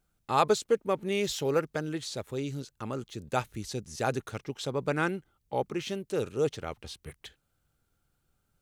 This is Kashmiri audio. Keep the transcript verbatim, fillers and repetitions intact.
آبس پٮ۪ٹھ مبنی سولر پینلٕچ صفٲیی ہنٛز عمل چھِ دہَ فی صد زِیٛادٕ خرچُک سبب بنان آپریشن تہٕ رٲچھ راوٹھس پٮ۪ٹھ۔